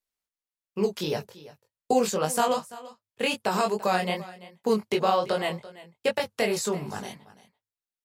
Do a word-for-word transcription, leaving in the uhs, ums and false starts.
Lukijat: Ursula Salo, Riitta Havukainen, Puntti Valtonen ja Petteri Summanen.